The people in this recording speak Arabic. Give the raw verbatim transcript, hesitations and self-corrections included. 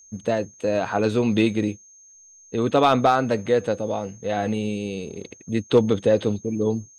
بتاعت حلزون بيجري. وطبعا بقى عندك جاتا طبعا، يعني دي التوب بتاعتهم كلهم.